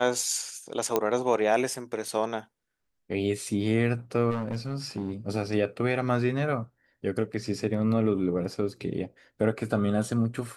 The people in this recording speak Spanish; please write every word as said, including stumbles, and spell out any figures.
las, las auroras boreales en persona. Oye, es cierto, eso sí. O sea, si ya tuviera más dinero, yo creo que sí sería uno de los lugares a los que iría. Pero que también hace mucho